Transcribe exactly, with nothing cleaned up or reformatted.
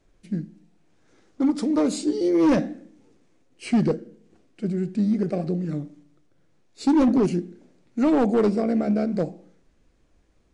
去。那么从它西面去的，这就是第一个大东洋。西面过去，绕过了加里曼丹岛，